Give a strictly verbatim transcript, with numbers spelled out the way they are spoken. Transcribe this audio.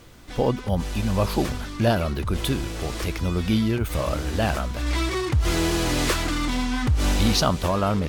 Podd om innovation, lärandekultur och teknologier för lärande. Vi samtalar med